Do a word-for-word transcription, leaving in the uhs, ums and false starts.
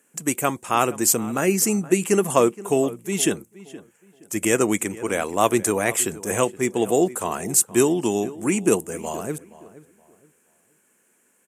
to become part of this amazing beacon of hope called Vision. Together we can put our love into action to help people of all kinds build or rebuild their lives